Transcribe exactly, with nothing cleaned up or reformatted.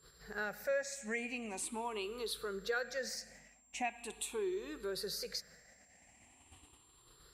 Our first reading this morning is from Judges chapter two, verses six.